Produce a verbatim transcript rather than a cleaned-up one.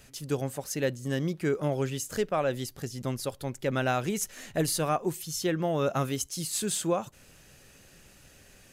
de renforcer la dynamique enregistrée par la vice-présidente sortante Kamala Harris. Elle sera officiellement investie ce soir.